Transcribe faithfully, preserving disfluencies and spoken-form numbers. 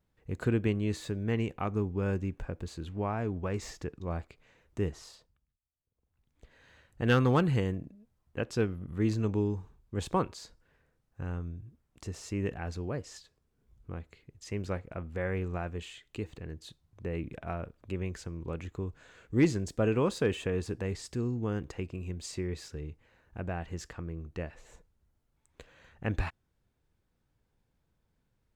It could have been used for many other worthy purposes. Why waste it like this? And on the one hand, that's a reasonable response, um, to see that as a waste. Like, it seems like a very lavish gift, and it's they are giving some logical reasons, but it also shows that they still weren't taking him seriously about his coming death. And perhaps